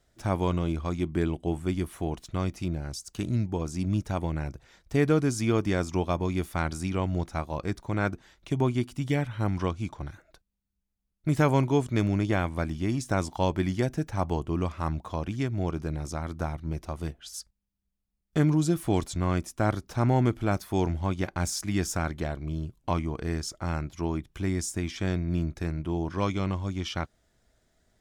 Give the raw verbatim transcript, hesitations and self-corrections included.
توانایی‌های بالقوه فورتنایت این است که این بازی می‌تواند تعداد زیادی از رقبای فرضی را متقاعد کند که با یکدیگر همراهی کنند. می‌توان گفت نمونه اولیه‌ای است از قابلیت تبادل و همکاری مورد نظر در متاورس. امروزه فورتنایت در تمام پلتفرم‌های اصلی سرگرمی، آی او اس، اندروید، پلی استیشن، نینتندو، رایانه‌های شخصی